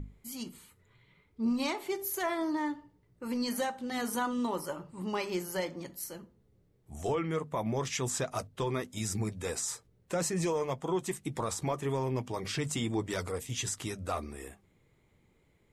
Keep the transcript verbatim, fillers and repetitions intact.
Зив. Неофициально внезапная заноза в моей заднице. Вольмер поморщился от тона Измы Десс. Та сидела напротив и просматривала на планшете его биографические данные.